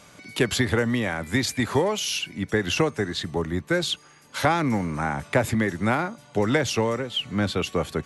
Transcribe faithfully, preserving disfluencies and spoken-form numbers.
και ψυχραιμία. Δυστυχώς οι περισσότεροι συμπολίτες χάνουν καθημερινά πολλές ώρες μέσα στο αυτοκίνητο.